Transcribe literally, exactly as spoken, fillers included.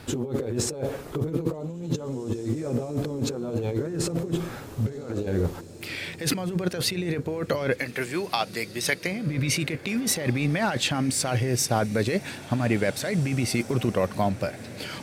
सुबह का हिस्सा है, तो फिर तो कानूनी जंग हो जाएगी, अदालतों में चला जाएगा, ये सब कुछ बिगड़ जाएगा। इस मौजू पर तफसीली रिपोर्ट और इंटरव्यू आप देख भी सकते हैं बीबीसी के टीवी सहरबीन में आज शाम साढ़े सात बजे हमारी website B B C Urdu dot com पर।